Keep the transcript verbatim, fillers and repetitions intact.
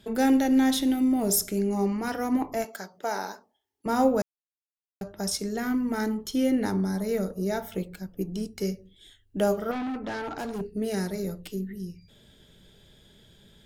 Uganda National Mosque ing'om maromo eka apar ma owero pach lam mantie namba ariyo i Afrika pidite dok romo dano aluf mia ariyo kiwiye.